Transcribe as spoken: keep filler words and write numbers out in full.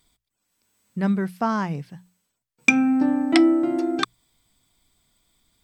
Number five.